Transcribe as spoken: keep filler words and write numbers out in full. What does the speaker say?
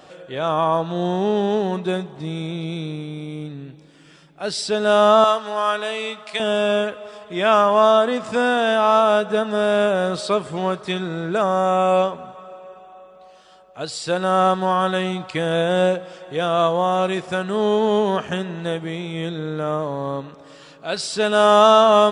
يا عمود الدين. السلام عليك يا وارث آدم صفوة الله. السلام عليك يا وارث نوح النبي الله. السلام